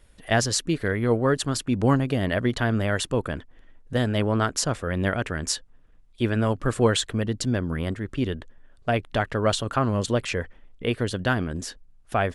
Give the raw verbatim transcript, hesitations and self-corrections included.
As a speaker, your words must be born again every time they are spoken. Then they will not suffer in their utterance, even though perforce committed to memory and repeated, like Doctor Russell Conwell's lecture, Acres of Diamonds, five